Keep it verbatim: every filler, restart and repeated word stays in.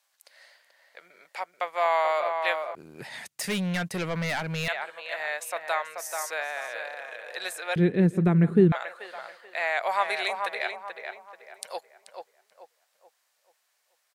Pappa var, blev tvingad till att vara med i armén. Eh, Saddams eh, eller, Saddam-regimen. Eh, och han ville inte det. Och